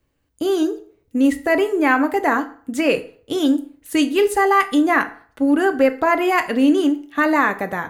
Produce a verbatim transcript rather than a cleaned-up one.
ᱤᱧ ᱱᱤᱥᱛᱟᱹᱨᱤᱧ ᱧᱟᱢ ᱟᱠᱟᱫᱟ ᱡᱮ ᱤᱧ ᱥᱤᱜᱤᱞ ᱥᱟᱞᱟᱜ ᱤᱧᱟᱹᱜ ᱯᱩᱨᱟᱹ ᱵᱮᱯᱟᱨ ᱨᱮᱭᱟᱜ ᱨᱤᱱᱤᱧ ᱦᱟᱞᱟ ᱟᱠᱟᱫᱟ ᱾